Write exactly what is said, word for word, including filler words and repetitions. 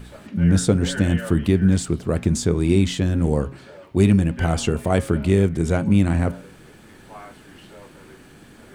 misunderstand forgiveness with reconciliation, or, wait a minute, Pastor, if I forgive, does that mean I have